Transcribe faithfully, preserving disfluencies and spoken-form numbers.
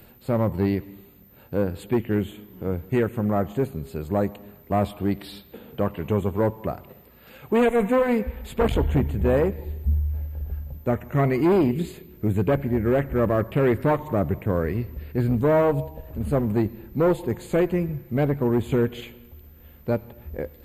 some of the uh, speakers uh, here from large distances, like last week's Doctor Joseph Rotblat. We have a very special treat today. Doctor Connie Eaves, who's the Deputy Director of our Terry Fox Laboratory, is involved in some of the most exciting medical research that uh,